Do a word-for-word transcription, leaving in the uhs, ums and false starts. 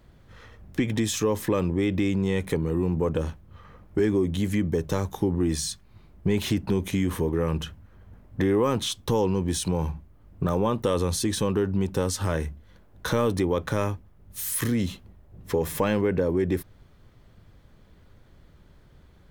Pick this rough land wey dey near Cameroon border, wey go give you better cool breeze, make heat no kill you for ground. The ranch tall no be small, na one thousand six hundred meters high. Cows dey waka free for fine weather wey dey